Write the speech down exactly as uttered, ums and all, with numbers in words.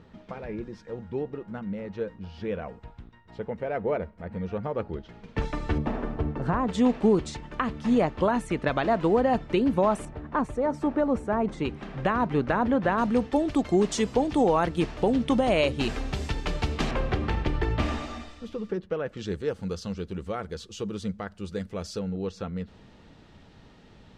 para eles é o dobro na média geral. Você confere agora, aqui no Jornal da C U T. Rádio C U T. Aqui a classe trabalhadora tem voz. Acesso pelo site w w w ponto cut ponto org ponto b r. Um estudo feito pela F G V, a Fundação Getúlio Vargas, sobre os impactos da inflação no orçamento